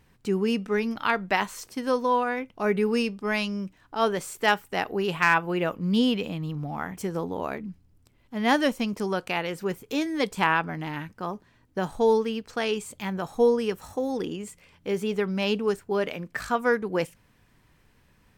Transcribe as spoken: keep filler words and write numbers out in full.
Do we bring our best to the Lord? Or do we bring, oh, the stuff that we have we don't need anymore to the Lord? Another thing to look at is within the tabernacle, the holy place and the Holy of Holies is either made with wood and covered with